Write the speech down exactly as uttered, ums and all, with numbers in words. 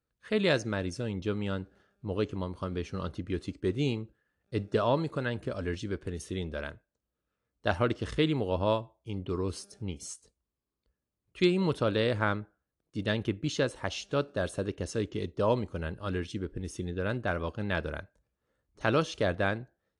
خیلی از مریضا اینجا میان موقعی که ما میخوایم بهشون آنتی بیوتیک بدیم ادعا میکنن که آلرژی به پنیسیلین دارن، در حالی که خیلی موقعها این درست نیست. توی این مطالعه هم دیدن که بیش از هشتاد درصد کسایی که ادعا میکنن آلرژی به پنیسیلین دارن در واقع ندارن. تلاش کردن